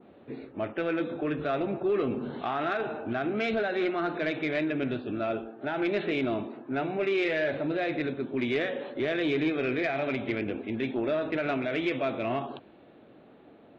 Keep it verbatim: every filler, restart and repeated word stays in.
மற்றவர்களுக்கு கொடுத்தாலும் கூடும். ஆனால் நன்மைகள் அதிகமாக கிடைக்க வேண்டும் என்று சொன்னால் நாம் என்ன செய்யணும்? நம்முடைய சமுதாயத்தில் இருக்கக்கூடிய ஏழை எளியவர்களை அரவணைக்க வேண்டும். இன்றைக்கு உலகத்தில் நாம் நிறைய பார்க்கிறோம்.